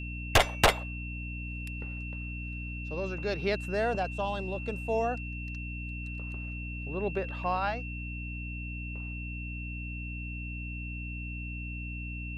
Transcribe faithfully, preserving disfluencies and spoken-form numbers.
So those are good hits there. That's all I'm looking for. A little bit high.